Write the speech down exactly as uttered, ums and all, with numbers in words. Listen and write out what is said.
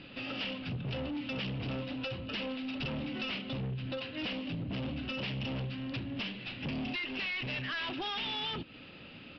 They say that I won't